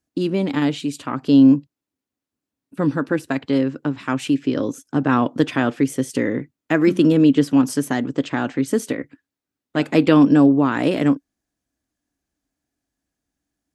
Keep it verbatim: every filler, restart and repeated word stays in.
even as she's talking from her perspective of how she feels about the child-free sister, everything in me just wants to side with the child-free sister. Like, I don't know why. I don't